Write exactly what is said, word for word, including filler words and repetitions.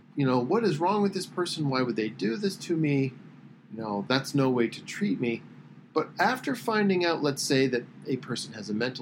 you know, what is wrong with this person? Why would they do this to me? No, that's no way to treat me. But after finding out, let's say, that a person has a mental